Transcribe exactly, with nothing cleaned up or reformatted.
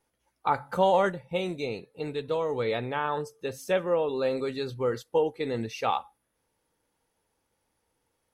A cord hanging in the doorway announced that several languages were spoken in the shop.